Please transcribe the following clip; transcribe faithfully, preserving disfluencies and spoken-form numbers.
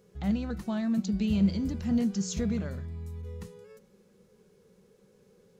Any requirement to be an independent distributor.